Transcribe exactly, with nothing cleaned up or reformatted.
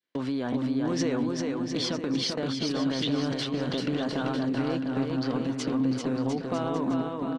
Wie ein Museum. Ich habe mich sehr viel engagiert für die bilateralen Weg, Unsere Beziehung mit Europa und